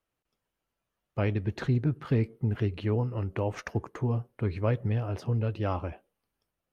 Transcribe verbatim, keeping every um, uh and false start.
Beide Betriebe prägten Region und Dorfstruktur durch weit mehr als hundert Jahre.